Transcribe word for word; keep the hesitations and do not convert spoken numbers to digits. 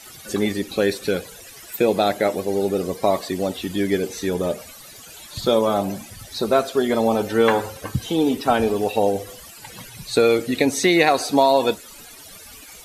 It's an easy place to fill back up with a little bit of epoxy once you do get it sealed up. So, um, so that's where you're going to want to drill a teeny tiny little hole. So you can see how small of a